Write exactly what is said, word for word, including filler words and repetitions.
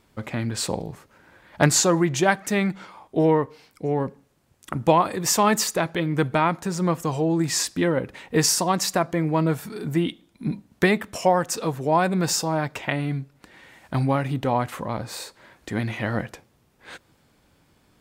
came to solve. And so rejecting or or by, sidestepping the baptism of the Holy Spirit is sidestepping one of the big parts of why the Messiah came and what he died for us to inherit.